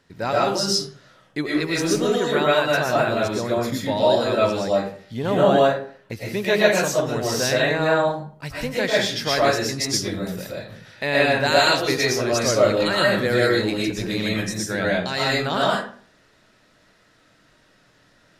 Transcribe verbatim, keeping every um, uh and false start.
That, that was, was it, it, it was literally around, around that time when I was going to ball and I was like, you know, you know what? what? I think I, think I got something worth saying now. I think I, think I should try, try this Instagram, Instagram thing. thing. And, and that, that was basically when I started. Like, I am very late to the game of Instagram. I am not